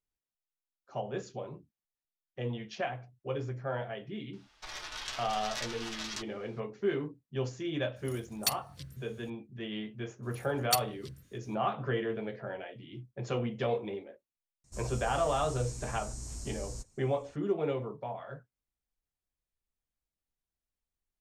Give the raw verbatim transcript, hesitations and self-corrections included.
call this one, and you check what is the current I D, uh, and then you, you know, invoke foo, you'll see that foo is not, the, the, the this return value is not greater than the current I D, and so we don't name it. And so that allows us to have, you know, we want foo to win over bar,